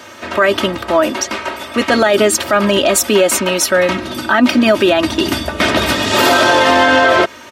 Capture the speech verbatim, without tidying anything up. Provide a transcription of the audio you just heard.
Breaking Point. With the latest from the S B S Newsroom, I'm Camille Bianchi.